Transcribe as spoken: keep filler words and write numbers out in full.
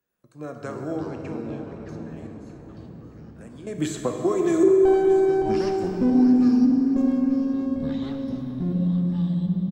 Окна дорога темная, на небе спокойный.